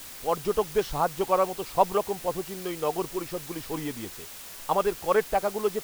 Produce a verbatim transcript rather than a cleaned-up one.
পর্যটকদের সাহায্য করার মতো সব রকম পথচিহ্নই নগর পরিষদগুলি সরিয়ে দিয়েছে। আমাদের করের টাকাগুলো যে